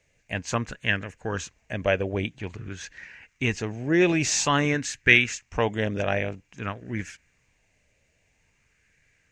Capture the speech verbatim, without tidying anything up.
and some, and of course, and by the weight you lose. It's a really science-based program that I have, you know, we've